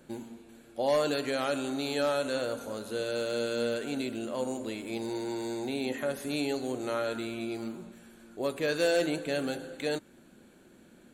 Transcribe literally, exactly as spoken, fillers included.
قال اجعلني على خزائن الأرض إني حفيظ عليم. وكذلك مكنا